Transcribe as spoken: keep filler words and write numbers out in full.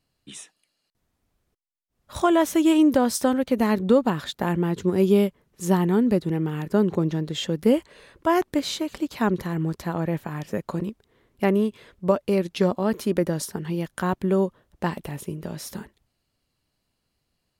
خلاصه این داستان رو که در دو بخش در مجموعه زنان بدون مردان گنجانده شده باید به شکلی کمتر متعارف عرضه کنیم. یعنی با ارجاعاتی به داستان‌های قبل و بعد از این داستان.